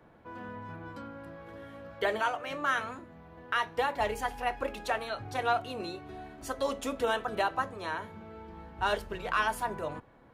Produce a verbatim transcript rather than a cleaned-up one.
Dan kalau memang ada dari subscriber di channel channel ini setuju dengan pendapatnya, harus beli alasan dong.